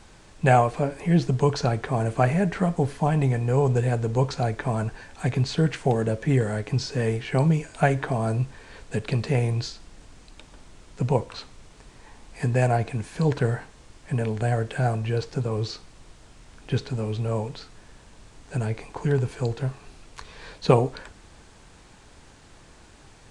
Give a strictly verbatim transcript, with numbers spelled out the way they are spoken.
Now, if I, here's the books icon. If I had trouble finding a node that had the books icon, I can search for it up here. I can say, show me icon that contains the books. And then I can filter, and it'll narrow it down just to those, just to those nodes. Then I can clear the filter. So